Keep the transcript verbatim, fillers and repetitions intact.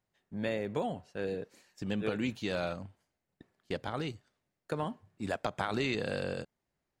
Mais bon... C'est, c'est même euh... pas lui qui a, qui a parlé. Comment ? Il n'a pas parlé... Euh...